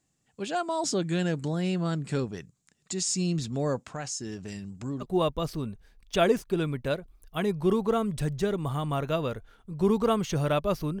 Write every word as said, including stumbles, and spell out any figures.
which I'm also going to blame on COVID. It just seems more oppressive and brutal. कुआपासून चाळीस kilometre आणि गुरुग्राम झज्जर महामार्गावर गुरुग्राम शहरापासून